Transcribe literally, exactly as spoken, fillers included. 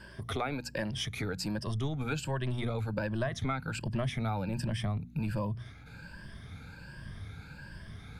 Climate and Security. Met als doel bewustwording hierover bij beleidsmakers op nationaal en internationaal niveau.